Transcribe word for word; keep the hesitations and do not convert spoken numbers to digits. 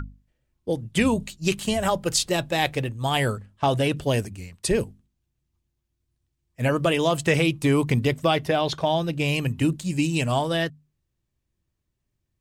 Well, Duke, you can't help but step back and admire how they play the game, too. And everybody loves to hate Duke, and Dick Vitale's calling the game, and Dookie V and all that.